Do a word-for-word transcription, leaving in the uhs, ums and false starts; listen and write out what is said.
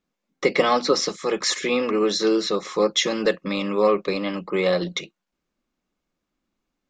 They can also suffer extreme reversals of fortune that may involve pain and cruelty.